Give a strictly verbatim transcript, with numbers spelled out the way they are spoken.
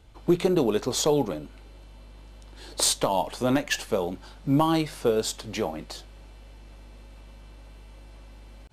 we can do a little soldering. Start the next film, My First Joint.